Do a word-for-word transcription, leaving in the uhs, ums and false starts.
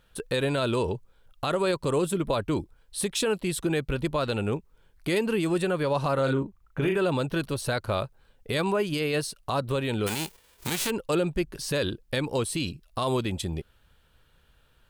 ఎరెనాలో అరవై ఒక్క రోజుల పాటు శిక్షణ తీసుకునే ప్రతిపాదనను కేంద్ర యువజన వ్యవహారాలు, క్రీడల మంత్రిత్వ శాఖ ఎంవైఏఎస్ ఆధ్వర్యంలోని మిషన్ ఒలింపిక్ సెల్ ఎంఒసి ఆమోదించింది.